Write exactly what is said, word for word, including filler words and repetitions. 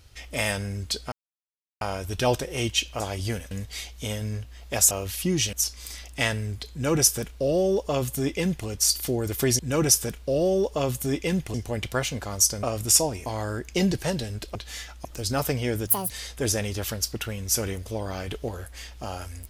and uh, uh, the delta H of I unit in S of fusions. And notice that all of the inputs for the freezing, notice that all of the input point depression constant of the solute are independent. There's nothing here that there's any difference between sodium chloride or um,